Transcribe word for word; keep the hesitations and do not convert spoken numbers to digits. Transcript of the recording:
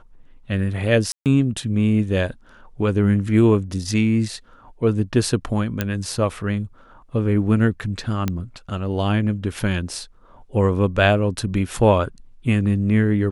and it has seemed to me that, whether in view of disease or the disappointment and suffering of a winter cantonment on a line of defense, or of a battle to be fought in and near your